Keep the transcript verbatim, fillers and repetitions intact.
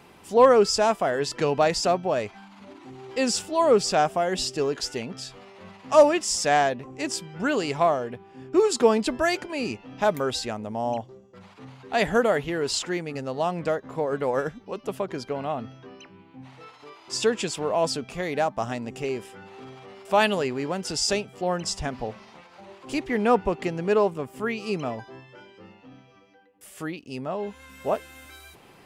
Fluoro sapphires go by Subway. Is Fluoro Sapphire still extinct? Oh, it's sad. It's really hard. Who's going to break me? Have mercy on them all. I heard our heroes screaming in the long dark corridor. What the fuck is going on? Searches were also carried out behind the cave. Finally, we went to Saint Florence Temple. Keep your notebook in the middle of a free emo. Free emo? What?